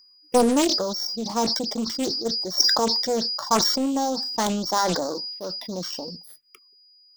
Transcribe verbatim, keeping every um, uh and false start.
In Naples, he had to compete with the sculptor Cosimo Fanzago for commissions.